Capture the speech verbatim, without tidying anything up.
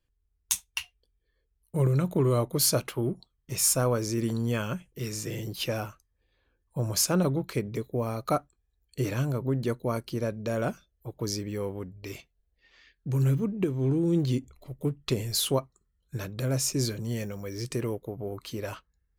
Olunaku lwakusatu essaawa ziri nnya ez'enkya. Omusana gukedde kwaka era nga gujja kwakira ddala okuzibya obudde. Buno budde bulungi kukutta enswa naddala sizoni eno mwe zitera okubuukira.